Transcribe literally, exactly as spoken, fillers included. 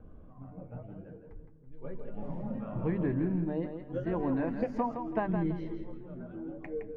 Rue de Lumey, zéro neuf, cent Pamiers.